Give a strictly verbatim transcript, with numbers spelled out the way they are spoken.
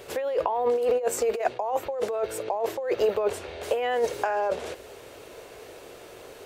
really all media, so you get all four books, all four ebooks, and uh,